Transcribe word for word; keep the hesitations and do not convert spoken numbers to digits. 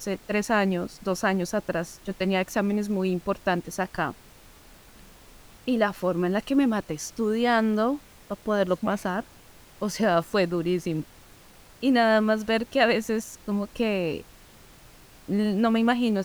hace tres años, dos años atrás, yo tenía exámenes muy importantes acá. Y la forma en la que me maté estudiando para poderlo pasar, o sea, fue durísimo. Y nada más ver que a veces como que no me imagino